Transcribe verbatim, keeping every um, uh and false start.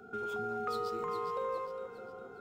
wochenlang zu sehen sind.